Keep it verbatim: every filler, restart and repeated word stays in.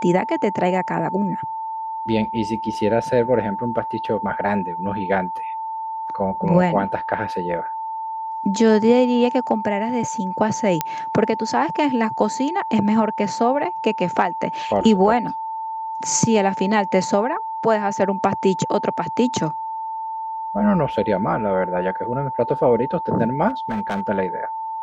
cantidad que te traiga cada una. Bien, y si quisiera hacer, por ejemplo, un pasticho más grande, uno gigante, ¿como, como Bueno, cuántas cajas se lleva? yo diría que compraras de cinco a seis, porque tú sabes que en la cocina es mejor que sobre que que falte. Por Y supuesto. bueno, si a la final te sobra, puedes hacer un pasticho, otro pasticho. Bueno, no sería mal, la verdad, ya que es uno de mis platos favoritos, tener más, me encanta la idea.